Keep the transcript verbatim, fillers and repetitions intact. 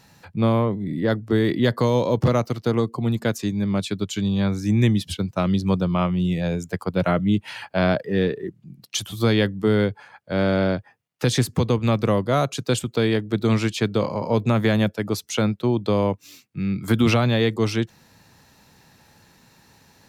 no jakby jako operator telekomunikacyjny macie do czynienia z innymi sprzętami, z modemami, z dekoderami. Czy tutaj jakby też jest podobna droga, czy też tutaj jakby dążycie do odnawiania tego sprzętu, do wydłużania jego życia?